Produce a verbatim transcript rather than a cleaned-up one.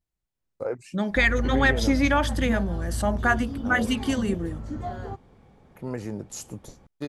Percebes? Não quero, Porque não é imagina, preciso ir ao extremo, é só um bocado de- mais de equilíbrio. que imagina, se tu